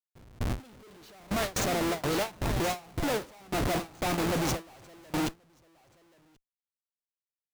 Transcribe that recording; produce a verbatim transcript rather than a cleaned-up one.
من كل شهر ما يسر الله له، ولو صام كما صام النبي صلى الله عليه وسلم